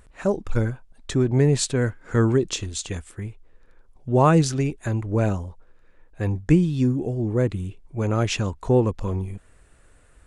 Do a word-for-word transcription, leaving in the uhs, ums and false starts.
Help her to administer her riches, Geoffrey, wisely and well, and be you all ready when I shall call upon you."